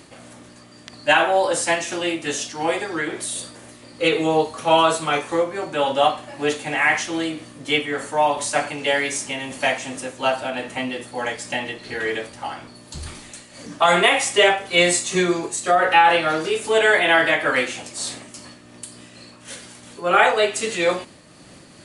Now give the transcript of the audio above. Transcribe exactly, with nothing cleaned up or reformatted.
That will essentially destroy the roots. It will cause microbial buildup, which can actually give your frog secondary skin infections if left unattended for an extended period of time. Our next step is to start adding our leaf litter and our decorations. What I like to do